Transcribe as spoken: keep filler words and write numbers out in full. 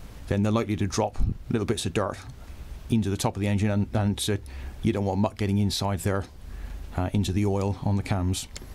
then they're likely to drop little bits of dirt into the top of the engine, and, and uh, you don't want muck getting inside there uh, into the oil on the cams.